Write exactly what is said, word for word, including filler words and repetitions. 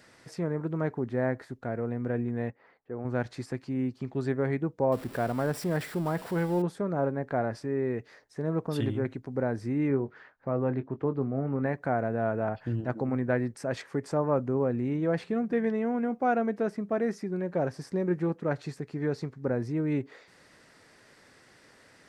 Sim, eu lembro do Michael Jackson, cara. Eu lembro ali, né, de alguns artistas que, que inclusive é o rei do pop, cara. Mas assim, eu acho que o Michael foi revolucionário, né, cara? Você você lembra quando ele veio Sim, aqui pro Brasil, falou ali com todo mundo, né, cara, da, da, da sim. comunidade, de- acho que foi de Salvador ali. E eu acho que não teve nenhum, nenhum parâmetro assim parecido, né, cara? Você se lembra de outro artista que veio assim pro Brasil e